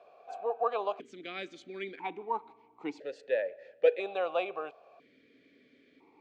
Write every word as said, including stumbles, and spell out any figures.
We're, we're going to look at some guys this morning that had to work Christmas Day, but in their labors,